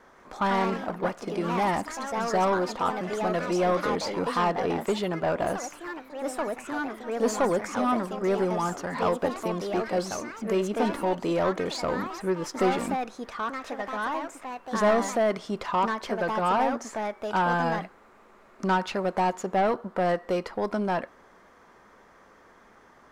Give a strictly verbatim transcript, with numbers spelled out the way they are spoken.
plan of what to do next, Zell was talking to one of the elders who had a vision about us. This Elixion really wants our help, it seems, because they even told the elders so through this vision. Zell said he talked to the gods. Zell said he talked to the gods. Uh, not sure what that's about, but they told him that